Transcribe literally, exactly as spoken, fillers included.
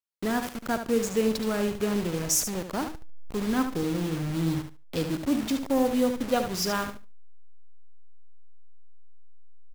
n'afuuka pulezidenti wa Uganda eyasooka ku lunaku olw'ennyini ebikujjuko by'okujaguza.